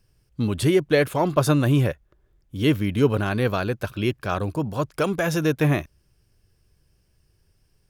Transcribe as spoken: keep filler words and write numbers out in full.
مجھے یہ plate form پسند نہیں ہے۔ یہ ویڈیو بنانے والے تخلیق کاروں کو بہت کم پیسے دیتے ہیں۔